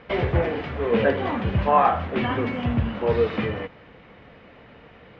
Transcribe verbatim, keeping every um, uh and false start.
Кстати, два,